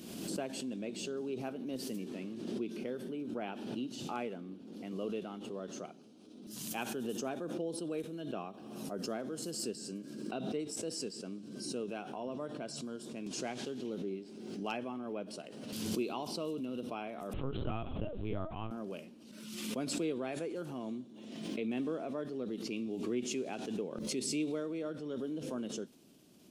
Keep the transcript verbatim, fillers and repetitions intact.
section to make sure we haven't missed anything, we carefully wrap each item and load it onto our truck. After the driver pulls away from the dock, our driver's assistant updates the system so that all of our customers can track their deliveries live on our website. We also notify our first stop that we are on our way. Once we arrive at your home, a member of our delivery team will greet you at the door. To see where we are delivering the furniture,